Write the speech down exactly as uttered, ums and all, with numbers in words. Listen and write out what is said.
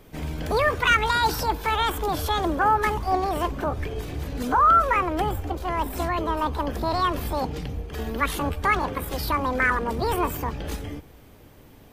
И управляющий ФРС Мишель Боуман и Лиза Кук. Боуман выступила сегодня на конференции в Вашингтоне, посвященной малому бизнесу,